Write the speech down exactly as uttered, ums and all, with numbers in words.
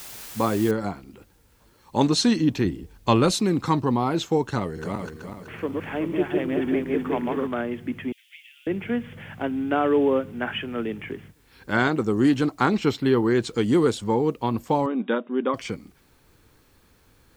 by year-end. On the C E T, a lesson in compromise for carrier. From time to time, there may be a compromise between regional interests and narrower national interests. And the region anxiously awaits a U S vote on foreign debt reduction.